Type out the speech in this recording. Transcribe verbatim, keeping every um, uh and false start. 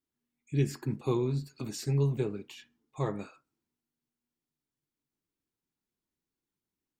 It is composed of a single village, Parva.